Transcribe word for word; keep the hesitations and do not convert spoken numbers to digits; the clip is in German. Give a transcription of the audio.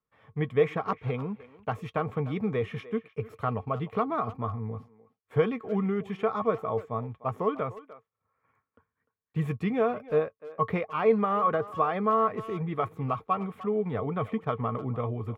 Mit Wäsche abhängen, dass ich dann von jedem Wäschestück extra nochmal die Klammer abmachen muss. Völlig unnötiger Arbeitsaufwand. Was soll das? Diese Dinger, äh, okay, einmal oder zweimal ist irgendwie was zum Nachbarn geflogen, ja, und dann fliegt halt mal eine Unterhose